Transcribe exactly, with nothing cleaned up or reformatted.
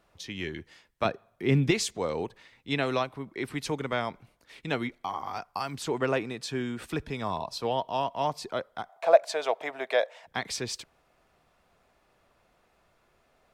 to you. But in this world, you know, like if we're talking about, you know, we, uh, I'm sort of relating it to flipping art. So our, our art uh, collectors or people who get access to